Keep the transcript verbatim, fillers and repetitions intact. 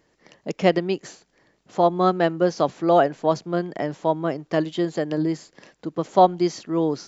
academics former members of law enforcement and former intelligence analysts to perform these roles